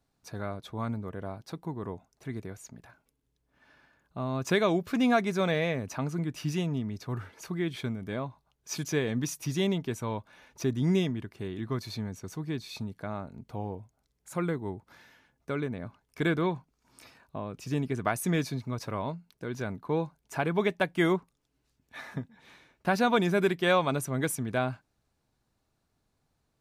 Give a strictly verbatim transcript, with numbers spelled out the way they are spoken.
제가 좋아하는 노래라 첫 곡으로 틀게 되었습니다. 어, 제가 오프닝 하기 전에 장성규 디제이님이 저를 소개해 주셨는데요. 실제 엠비씨 디제이님께서 제 닉네임 이렇게 읽어주시면서 소개해 주시니까 더 설레고 떨리네요. 그래도 어, 디제이님께서 말씀해 주신 것처럼 떨지 않고 잘해보겠다 뀨. 다시 한번 인사드릴게요. 만나서 반갑습니다.